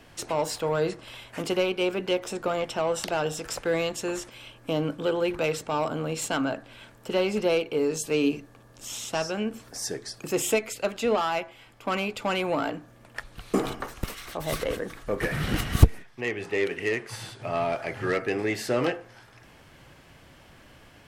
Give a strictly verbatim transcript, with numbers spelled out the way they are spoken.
Baseball stories, and today David Dix is going to tell us about his experiences in Little League Baseball in Lee Summit. Today's date is the seventh, sixth, the sixth of July, twenty twenty-one. Go ahead, David. Okay. My name is David Hicks. Uh, I grew up in Lee Summit.